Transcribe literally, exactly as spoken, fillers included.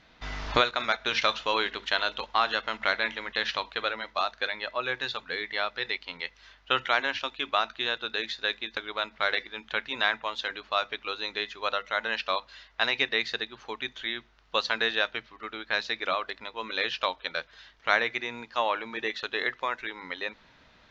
Welcome back to stocks power YouTube channel. तो आज आप हम ट्राइडेंट लिमिटेड स्टॉक के बारे में बात करेंगे और लेटेस्ट अपडेट यहाँ पे देखेंगे। तो ट्राइडेंट स्टॉक की बात की जाए तो देख सकते हैं कि तकरीबन फ्राइडे के दिन thirty nine point seventy five पे क्लोजिंग दे चुका था ट्राइडेंट स्टॉक, यानी कि देख सकते हैं कि फोर्टी थ्री परसेंटेज यहाँ पे फिफ्टी टू वीक से गिरावट देखने को मिले स्टॉक के अंदर। फ्राइडे के दिन का वॉल्यूम भी देख सकते हैं एट पॉइंट थ्री मिलियन